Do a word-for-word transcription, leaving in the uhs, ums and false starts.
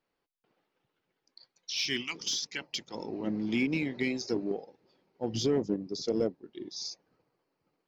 She looked skeptical when leaning against the wall, observing the celebrities.